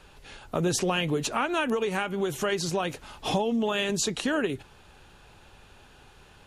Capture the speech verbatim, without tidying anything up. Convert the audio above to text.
of this language. I'm not really happy with phrases like homeland security.